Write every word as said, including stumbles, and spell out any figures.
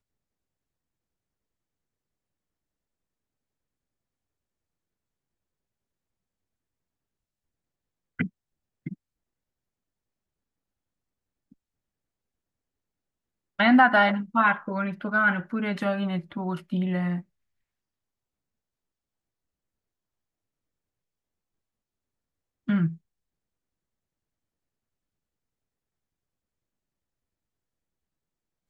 Ma è andata in parco con il tuo cane oppure giochi nel tuo cortile? Mm.